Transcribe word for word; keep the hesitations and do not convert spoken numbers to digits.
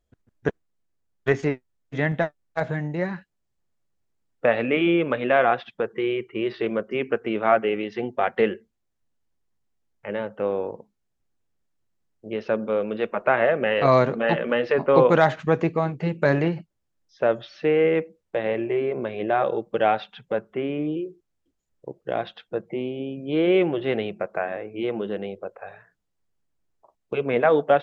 President of India. पहली महिला राष्ट्रपति थी श्रीमती प्रतिभा देवी सिंह पाटिल, है ना। तो ये सब मुझे पता है। मैं और मैं मैं से तो उपराष्ट्रपति कौन थी पहली? सबसे पहली महिला उपराष्ट्रपति, उपराष्ट्रपति ये मुझे नहीं पता है, ये मुझे नहीं पता है। कोई महिला